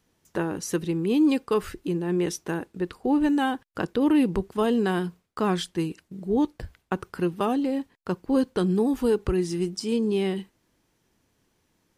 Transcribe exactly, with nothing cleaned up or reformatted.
современников и на место Бетховена, которые буквально каждый год открывали какое-то новое произведение